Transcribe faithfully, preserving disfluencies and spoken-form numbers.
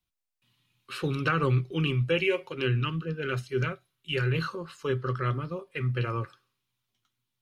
Fundaron un imperio con el nombre de la ciudad y Alejo fue proclamado emperador.